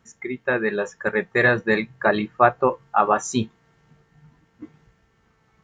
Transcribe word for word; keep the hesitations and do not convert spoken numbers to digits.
Escrita de las carreteras del califato abasí.